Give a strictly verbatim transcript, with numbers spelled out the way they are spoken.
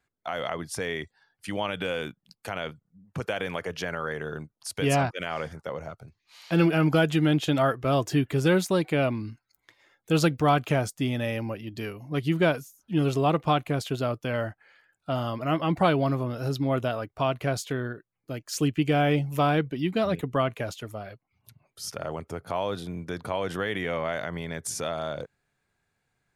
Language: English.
I, I would say if you wanted to kind of put that in like a generator and spit yeah. something out, I think that would happen. And I'm, I'm glad you mentioned Art Bell too, because there's like um there's like broadcast D N A in what you do. Like you've got, you know, there's a lot of podcasters out there, um, and I'm I'm probably one of them that has more of that like podcaster, like sleepy guy vibe, but you've got like a broadcaster vibe. I went to college and did college radio. I, I mean, it's uh,